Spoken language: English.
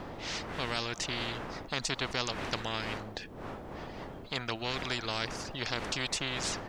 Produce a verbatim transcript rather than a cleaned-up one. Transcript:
morality, and to develop the mind. In the worldly life, you have duties